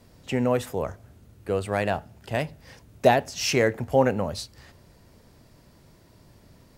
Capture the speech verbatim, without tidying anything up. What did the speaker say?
to your noise floor. Goes right out, okay? That's shared component noise.